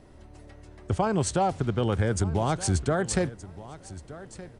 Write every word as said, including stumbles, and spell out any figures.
The final stop for the billet heads and blocks is Dart's Head.